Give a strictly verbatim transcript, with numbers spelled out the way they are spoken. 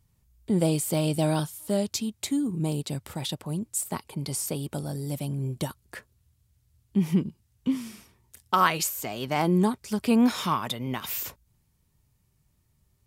They say there are thirty-two major pressure points that can disable a living duck. I say they're not looking hard enough.